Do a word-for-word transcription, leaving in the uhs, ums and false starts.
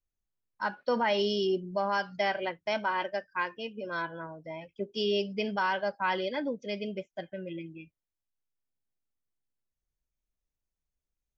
अब तो भाई बहुत डर लगता है बाहर का खा के बीमार ना हो जाए, क्योंकि एक दिन बाहर का खा लिया ना, दूसरे दिन बिस्तर पे मिलेंगे।